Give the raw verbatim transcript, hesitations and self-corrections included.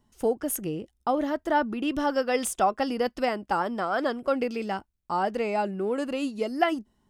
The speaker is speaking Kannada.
ಫೋಕಸ್‌ಗೆ ಅವ್ರ್ ಹತ್ರ ಬಿಡಿಭಾಗಗಳ್ ಸ್ಟಾಕಲ್ಲಿರತ್ವೆ ಅಂತ ನಾನ್ ಅನ್ಕೊಂಡಿರ್ಲಿಲ್ಲ, ಆದ್ರೆ ಅಲ್ಲ್ ನೋಡುದ್ರೆ ಎಲ್ಲ ಇತ್ತು.